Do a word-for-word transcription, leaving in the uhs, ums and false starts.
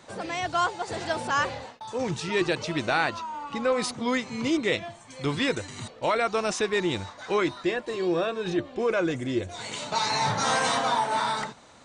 Também eu gosto bastante de dançar. Um dia de atividade que não exclui ninguém. Duvida? Olha a dona Severina, oitenta e um anos de pura alegria.